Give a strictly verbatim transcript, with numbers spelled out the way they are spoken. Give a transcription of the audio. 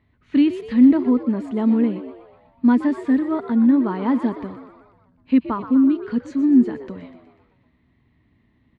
Fridge थंड होत नसल्यामुळे माझं सर्व अन्न वाया जातं हे पाहून मी खचून जातोय.